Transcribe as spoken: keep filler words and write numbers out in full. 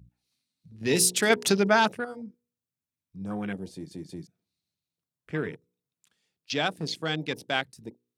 This trip to the bathroom, no one ever sees, sees, sees. Period. Jeff, his friend, gets back to the